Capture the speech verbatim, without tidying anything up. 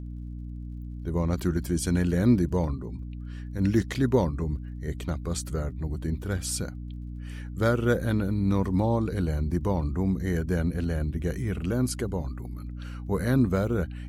Det var naturligtvis en eländig barndom. En lycklig barndom är knappast värd något intresse. Värre än en normal eländig barndom är den eländiga irländska barndomen, och än värre